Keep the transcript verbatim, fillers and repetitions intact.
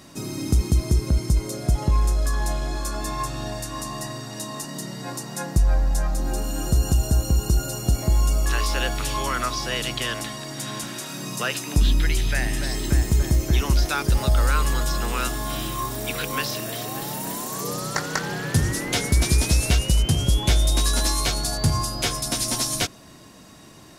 Say it again. Life moves pretty fast. You don't stop and look around once in a while, you could miss it.